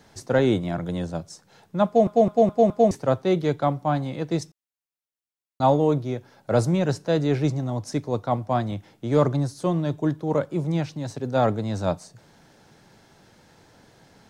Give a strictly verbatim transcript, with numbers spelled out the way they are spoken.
строение организации. Напомню, стратегия компании – это технологии, размеры, стадии жизненного цикла компании, ее организационная культура и внешняя среда организации.